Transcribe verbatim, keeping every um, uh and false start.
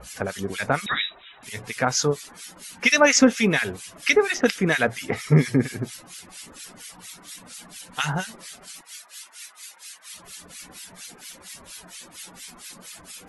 a la película también. En este caso, ¿qué te pareció el final? ¿Qué te pareció el final a ti? Ajá.